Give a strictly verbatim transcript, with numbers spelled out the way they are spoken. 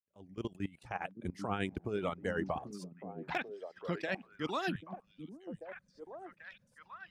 a Little League hat and trying to put it on Barry Bonds. Okay, good line. Okay, good line.